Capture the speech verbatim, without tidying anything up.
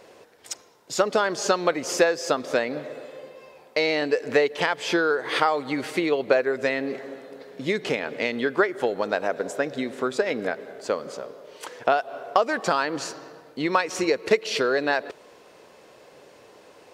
Sometimes somebody says something and they capture how you feel better than you can, and you're grateful when that happens. Thank you for saying that, so-and-so. Uh, other times, you might see a picture, and that